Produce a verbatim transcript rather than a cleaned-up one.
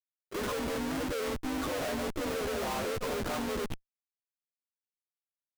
Il contenuto del piccolo è molto regolare con cambio di